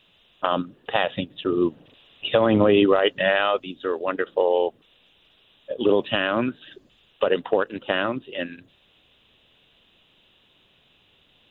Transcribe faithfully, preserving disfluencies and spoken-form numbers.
um, passing through Killingly right now. These are wonderful little towns, but important towns in